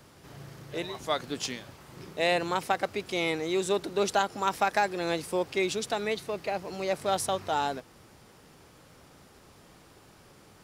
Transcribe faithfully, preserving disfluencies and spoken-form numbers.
Ele... Qual faca tu tinha? Era uma faca pequena e os outros dois estavam com uma faca grande. Foi que justamente foi que a mulher foi assaltada.